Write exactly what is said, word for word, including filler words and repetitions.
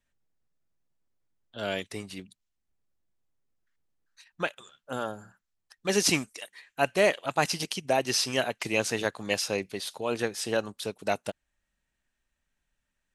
Ah, entendi. Mas, ah, mas assim, até a partir de que idade assim a criança já começa a ir para a escola, já, você já não precisa cuidar tanto?